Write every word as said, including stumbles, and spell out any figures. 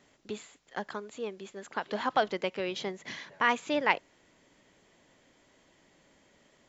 bus~ accountancy and business club to help out with the decorations but I say like